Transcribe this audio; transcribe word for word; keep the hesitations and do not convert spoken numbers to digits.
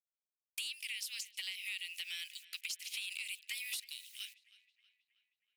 Teamkirja suosittelee hyödyntämään ukko piste fiin yrittäjyyskoulua.